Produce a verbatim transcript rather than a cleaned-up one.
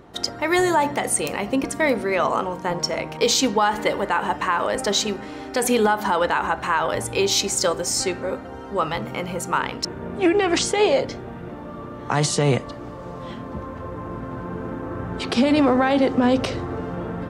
I really like that scene. I think it's very real and authentic. Is she worth it without her powers? Does she, does he love her without her powers? Is she still the superwoman in his mind? You never say it. I say it. You can't even write it, Mike.